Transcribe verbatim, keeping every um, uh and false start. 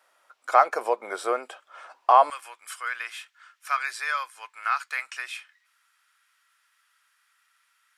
Kranke wurden gesund, Arme wurden fröhlich, Pharisäer wurden nachdenklich.